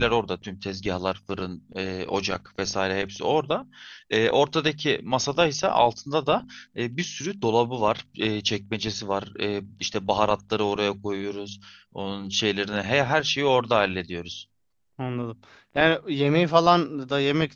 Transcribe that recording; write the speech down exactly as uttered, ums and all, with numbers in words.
Ürünler orada, tüm tezgahlar, fırın, e, ocak vesaire hepsi orada. E, ortadaki masada ise altında da e, bir sürü dolabı var, e, çekmecesi var. E, işte baharatları oraya koyuyoruz. Onun şeylerini, he, her şeyi orada hallediyoruz. Anladım. Yani yemeği falan da yemek